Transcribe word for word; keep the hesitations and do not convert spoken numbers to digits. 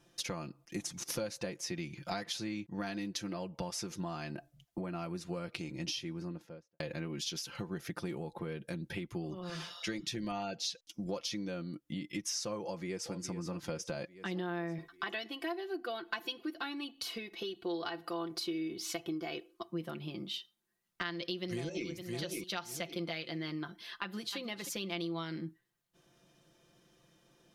restaurant. It's First Date City. I actually ran into an old boss of mine when I was working and she was on a first date and it was just horrifically awkward and people oh. drink too much. Watching them, it's so obvious when obvious. someone's on a first date. I know. I don't think I've ever gone, I think with only two people I've gone to second date with on Hinge. And even really? then it was really? just, just really? second date and then I've literally I've never actually- seen anyone